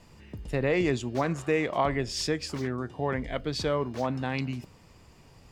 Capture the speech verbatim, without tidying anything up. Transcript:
Today is Wednesday, August sixth. We are recording episode one ninety.